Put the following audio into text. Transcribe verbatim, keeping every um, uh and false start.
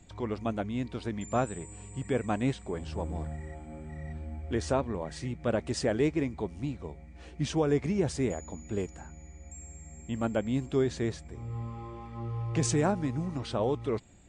con los mandamientos de mi Padre y permanezco en su amor. Les hablo así para que se alegren conmigo y su alegría sea completa. Mi mandamiento es este, que se amen unos a otros